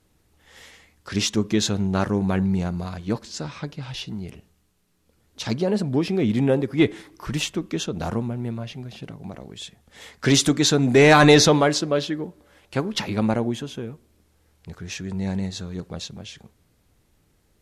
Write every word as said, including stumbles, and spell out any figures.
그리스도께서 나로 말미암아 역사하게 하신 일, 자기 안에서 무엇인가 일어나는데 그게 그리스도께서 나로 말미암아 하신 것이라고 말하고 있어요. 그리스도께서 내 안에서 말씀하시고 결국 자기가 말하고 있었어요. 그리스도께서 내 안에서 역 말씀하시고